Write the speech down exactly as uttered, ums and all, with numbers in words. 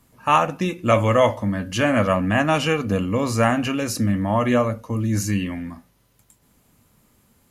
Hardy lavorò come general manager del Los Angeles Memorial Coliseum.